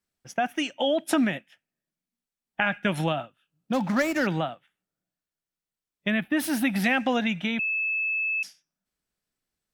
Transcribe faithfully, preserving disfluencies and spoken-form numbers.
That's the ultimate act of love. No greater love. And if this is the example that he gave,